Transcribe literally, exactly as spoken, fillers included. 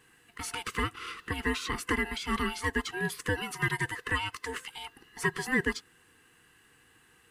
Bitwy, ponieważ staramy się realizować mnóstwo międzynarodowych projektów i zapoznawać